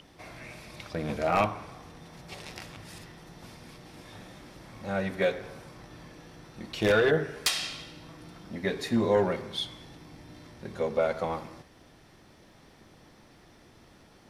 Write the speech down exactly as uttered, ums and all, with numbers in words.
Clean it out. Now you've got your carrier. You've got two O-rings that go back on.